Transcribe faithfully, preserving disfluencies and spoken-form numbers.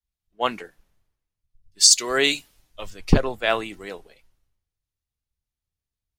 Wonder: The Story of the Kettle Valley Railway.